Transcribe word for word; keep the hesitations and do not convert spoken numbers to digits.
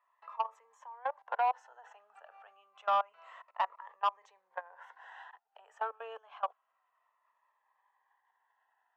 causing sorrow, but also the things that are bringing joy and acknowledging both. It's a really helpful